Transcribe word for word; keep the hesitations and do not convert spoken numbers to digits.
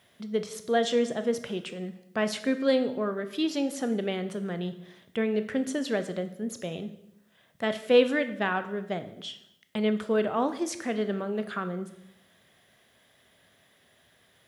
the displeasures of his patron by scrupling or refusing some demands of money during the prince's residence in Spain, that favorite vowed revenge, and employed all his credit among the commons